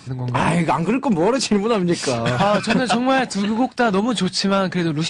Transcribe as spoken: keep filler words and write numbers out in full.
건가요? 아, 이거 안 그럴 건 뭐하러 질문합니까? 아, 저는 정말 두 곡 다 너무 좋지만 그래도 루시